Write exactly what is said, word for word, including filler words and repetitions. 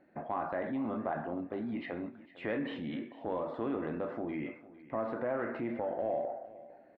话在英文版中被译成全体或所有人的富裕 （Prosperity for all）。